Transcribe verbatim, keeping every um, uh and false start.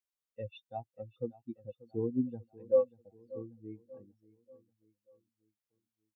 Er starb an Komplikationen nach einer Operation wegen eines Hirntumors.